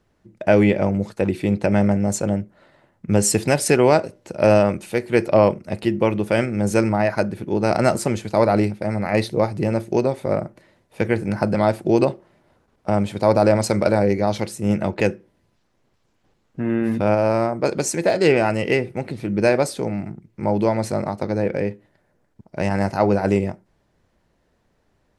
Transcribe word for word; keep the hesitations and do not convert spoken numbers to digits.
قوي او مختلفين تماما مثلا. بس في نفس الوقت آه، فكرة اه اكيد برضو فاهم مازال معايا حد في الأوضة، انا اصلا مش متعود عليها فاهم، انا عايش لوحدي هنا في أوضة، ففكرة ان حد معايا في أوضة آه، مش متعود عليها مثلا بقالي يجي عشر سنين او كده. ف امم. ب- بس متهيألي يعني ايه ممكن في البداية بس، وموضوع مثلا اعتقد هيبقى ايه يعني هتعود عليه يعني.